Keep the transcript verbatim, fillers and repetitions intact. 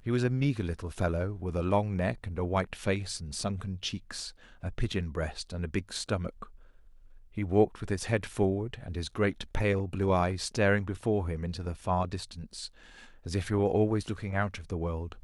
He was a meagre little fellow, with a long neck and a white face and sunken cheeks, a pigeon breast and a big stomach. He walked with his head forward and his great pale blue eyes staring before him into the far distance, as if he were always looking out of the world,